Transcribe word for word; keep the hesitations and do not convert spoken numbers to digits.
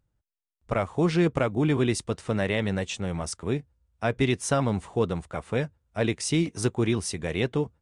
Прохожие прогуливались под фонарями ночной Москвы, а перед самым входом в кафе Алексей закурил сигарету